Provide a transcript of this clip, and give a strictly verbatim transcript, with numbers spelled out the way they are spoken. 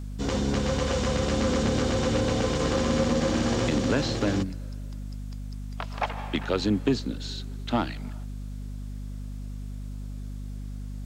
In less than... Because in business, time